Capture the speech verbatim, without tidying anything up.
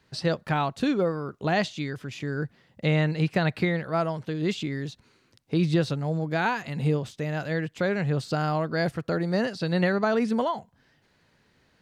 It's helped Kyle too over last year for sure, and he's kind of carrying it right on through this year's. He's just a normal guy, and he'll stand out there at the trailer and he'll sign autographs for thirty minutes, and then everybody leaves him alone.